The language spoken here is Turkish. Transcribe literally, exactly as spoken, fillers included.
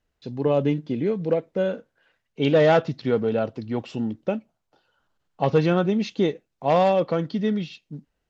İşte Burak'a denk geliyor. Burak da eli ayağı titriyor böyle artık yoksunluktan. Atacan'a demiş ki aa kanki demiş